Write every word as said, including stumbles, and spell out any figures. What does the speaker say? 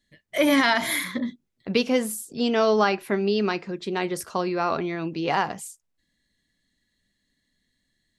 Yeah. Because, you know, like for me, my coaching, I just call you out on your own B S.